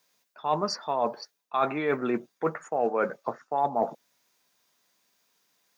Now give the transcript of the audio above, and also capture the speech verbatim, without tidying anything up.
Thomas Hobbes arguably put forward a form of